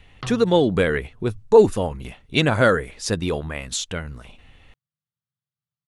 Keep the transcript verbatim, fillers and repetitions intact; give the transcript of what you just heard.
"To the mulberry, with both on ye, in a hurry," said the old man sternly.